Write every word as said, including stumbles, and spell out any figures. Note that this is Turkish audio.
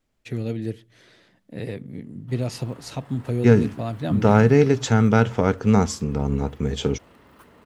şey olabilir. Ee, biraz sap, sapma payı Ya olabilir falan filan mı diyorsun? daireyle çember farkını aslında anlatmaya çalışıyorum.